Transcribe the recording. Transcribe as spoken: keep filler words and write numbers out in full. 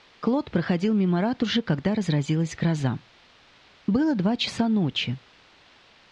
Клод проходил мимо ратуши, когда разразилась гроза. Было два часа ночи.